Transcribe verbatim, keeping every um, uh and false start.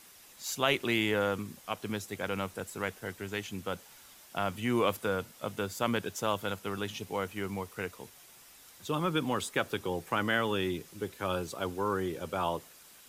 slightly um, optimistic, I don't know if that's the right characterization, but uh, view of the of the summit itself and of the relationship, or if you're more critical? So I'm a bit more skeptical, primarily because I worry about